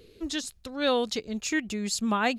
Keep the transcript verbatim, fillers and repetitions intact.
I'm just thrilled to introduce my